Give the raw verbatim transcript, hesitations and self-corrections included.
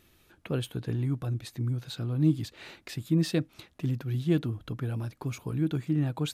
του Αριστοτελείου Πανεπιστημίου Θεσσαλονίκης. Ξεκίνησε τη λειτουργία του το πειραματικό σχολείο το χίλια εννιακόσια